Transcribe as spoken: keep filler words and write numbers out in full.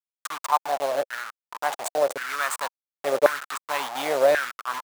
top level back and forth in the U S that they were going to play year round on